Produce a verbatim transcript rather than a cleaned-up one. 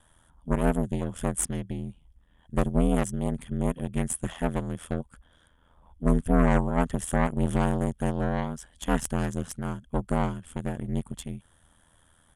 whatever the offense may be, that we as men commit against the heavenly folk, when through our want of thought we violate thy laws, chastise us not, O God, for that iniquity.